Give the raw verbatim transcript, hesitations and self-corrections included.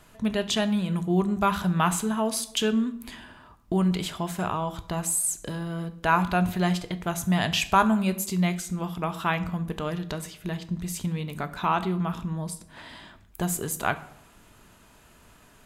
mit der Jenny in Rodenbach im Muscle House Gym. Und ich hoffe auch, dass äh, da dann vielleicht etwas mehr Entspannung jetzt die nächsten Wochen auch reinkommt. Bedeutet, dass ich vielleicht ein bisschen weniger Cardio machen muss. Das ist ak-